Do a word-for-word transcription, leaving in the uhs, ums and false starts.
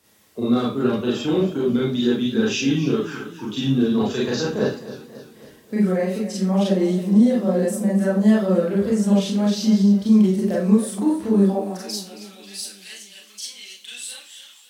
On a un peu l'impression que même vis-à-vis de la Chine, Poutine n'en fait qu'à sa tête. Oui, voilà, effectivement, j'allais y venir. La semaine dernière, le président chinois Xi Jinping était à Moscou pour une rencontre.